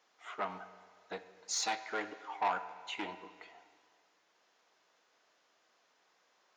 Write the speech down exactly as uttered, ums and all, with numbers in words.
from the Sacred Harp Tunebook.